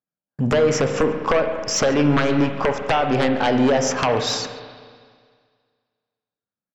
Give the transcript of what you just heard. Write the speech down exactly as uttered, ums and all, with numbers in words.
There is a food court selling Maili Kofta behind Aliya's house.